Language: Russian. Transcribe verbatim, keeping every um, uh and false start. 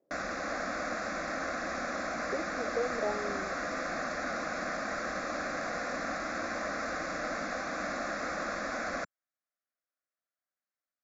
Песня «Дом раненых».